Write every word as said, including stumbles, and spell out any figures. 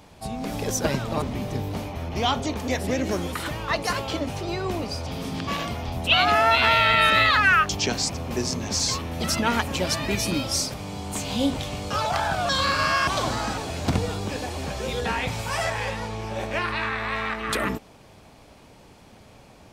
Guess I thought it'd be different. The object can get rid of her. I got confused. Ah! It's just business. It's not just business. Take it. He likes it.